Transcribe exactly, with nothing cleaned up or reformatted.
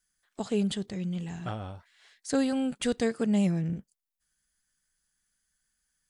Okey yung tutor nila. Oo. So yung tutor ko na yun